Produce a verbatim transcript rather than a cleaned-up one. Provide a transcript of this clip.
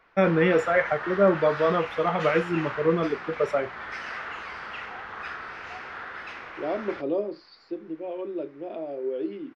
ان هي سايحه كده، وببقى انا بصراحه بعز المكرونه اللي بتبقى سايحه. يا عم خلاص، سيبني بقى اقول لك بقى وعيد.